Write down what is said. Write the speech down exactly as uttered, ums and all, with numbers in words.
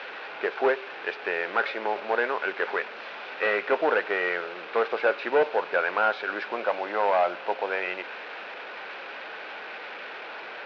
que fue este Máximo Moreno el que fue. Eh, ¿Qué ocurre? Que todo esto se archivó porque además Luis Cuenca murió al poco de